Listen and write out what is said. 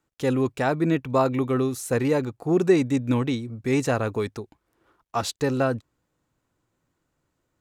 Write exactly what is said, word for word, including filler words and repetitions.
ಕೆಲ್ವು ಕ್ಯಾಬಿನೆಟ್ ಬಾಗ್ಲುಗಳು ಸರ್ಯಾಗ್ ಕೂರ್ದೇ ಇದ್ದಿದ್ನೋಡಿ ಬೇಜಾರಾಗೋಯ್ತು. ಅಷ್ಟೆಲ್ಲ